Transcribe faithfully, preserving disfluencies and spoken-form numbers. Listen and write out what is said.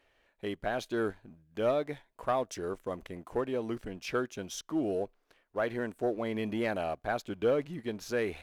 Hey, Pastor Doug Croucher from Concordia Lutheran Church and School right here in Fort Wayne, Indiana. Pastor Doug, you can say